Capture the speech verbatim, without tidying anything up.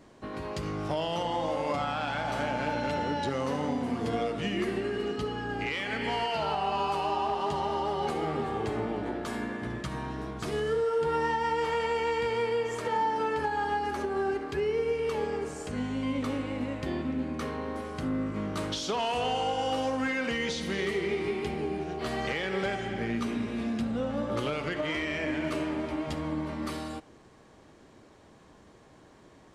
Oh, I don't love you anymore. To waste our lives would be a sin. So release me and let me love again.